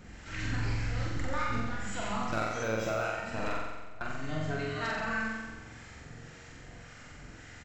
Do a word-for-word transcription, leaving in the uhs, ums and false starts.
Salah, salah. Artinya saling